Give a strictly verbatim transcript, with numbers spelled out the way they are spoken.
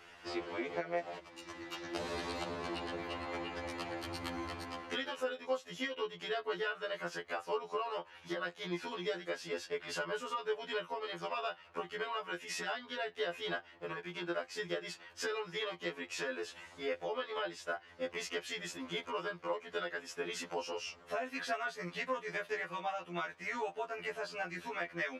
Si βοήθαμε. Τρίτο θεωρητικό στοιχείο, το ότι η κυρία Κουαγιάρ δεν έχασε καθόλου χρόνο για να κινηθούν οι διαδικασίες. Έκλεισε αμέσως ραντεβού την ερχόμενη εβδομάδα προκειμένου να βρεθεί σε Άγκυρα και Αθήνα, ενώ επίκενται ταξίδια της σε Λονδίνο και Βρυξέλλες. Η επόμενη μάλιστα επίσκεψή της στην Κύπρο δεν πρόκειται να καθυστερήσει ποσός. Θα έρθει ξανά στην Κύπρο τη δεύτερη εβδομάδα του Μαρτίου, οπότε και θα συναντηθούμε εκ νέου.